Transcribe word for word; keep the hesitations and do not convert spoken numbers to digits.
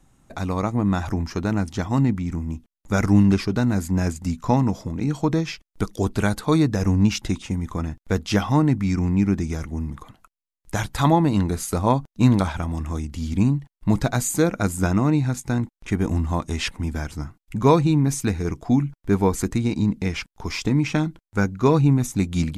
علیرغم محروم شدن از جهان بیرونی و رونده شدن از نزدیکان و خونه خودش به قدرت‌های درونیش تکیه میکنه و جهان بیرونی رو دگرگون میکنه. در تمام این قصه ها این قهرمان‌های دیرین متأثر از زنانی هستند که به اونها عشق می‌ورزن. گاهی مثل هرکول به واسطه این عشق کشته میشن و گاهی مثل گیلگت